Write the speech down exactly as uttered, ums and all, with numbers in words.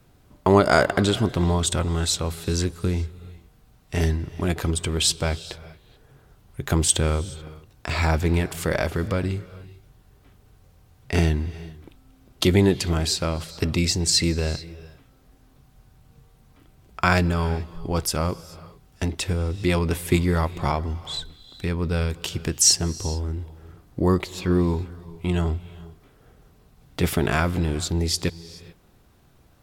I want. I, I just want the most out of myself physically, and when it comes to respect, when it comes to having it for everybody, and giving it to myself, the decency that I know what's up, and to be able to figure out problems, be able to keep it simple and work through, you know, different avenues and these different